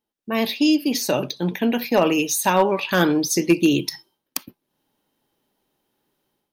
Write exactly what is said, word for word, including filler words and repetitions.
Mae'r rhif isod yn cynrychioli sawl rhan sydd i gyd.